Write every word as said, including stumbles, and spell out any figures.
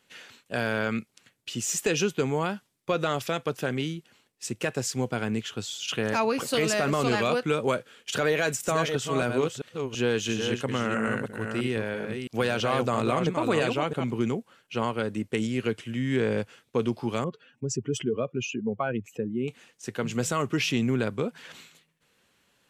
Euh, puis si c'était juste de moi, pas d'enfant, pas de famille, c'est quatre à six mois par année que je serais, je serais ah oui, principalement le, en Europe. Là. Ouais. Je travaillerais à distance, je serais sur la route. Je, je, j'ai comme un, un côté euh, voyageur dans l'âme, mais pas voyageur comme Bruno, genre euh, des pays reclus, euh, pas d'eau courante. Moi, c'est plus l'Europe. Là. Je suis, mon père est italien. C'est comme je me sens un peu chez nous là-bas.